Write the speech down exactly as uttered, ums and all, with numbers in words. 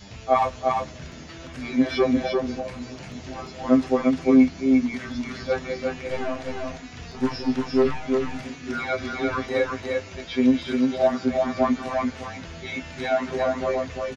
Uh, uh, the initial mission was one twenty-eight meters per second. So this is the good, good, good, good, good, it changed to one point one point eight down to one point